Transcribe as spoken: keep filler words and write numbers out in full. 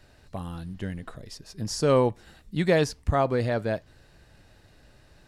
bond during a crisis. And so you guys probably have that